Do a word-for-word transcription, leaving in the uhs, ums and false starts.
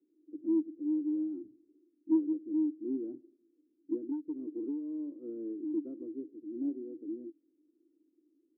teníamos que tener ya una relación muy fluida. Y a mí se me ocurrió eh, invitarlo aquí a este seminario también,